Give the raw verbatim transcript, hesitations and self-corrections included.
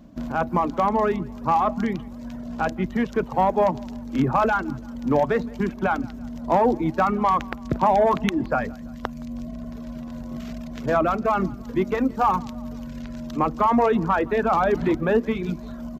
at Montgomery har oplyst, at de tyske tropper i Holland, Nordvest-Tyskland og i Danmark har overgivet sig. Herr London, vi gentager. Montgomery har i dette øjeblik meddelt,